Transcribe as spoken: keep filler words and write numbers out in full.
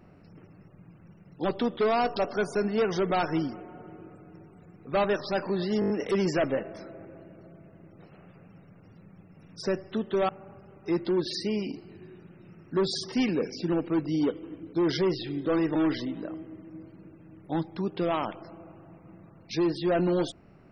En toute hâte, la très sainte Vierge Marie va vers sa cousine Élisabeth. Cette toute hâte est aussi le style, si l'on peut dire, de Jésus dans l'Évangile. En toute hâte, Jésus annonce